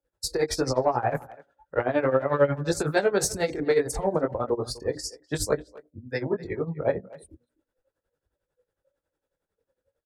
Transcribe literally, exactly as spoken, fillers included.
sticks is alive, right? Or, or just a venomous snake had made its home in a bundle of sticks, just like they would do, right?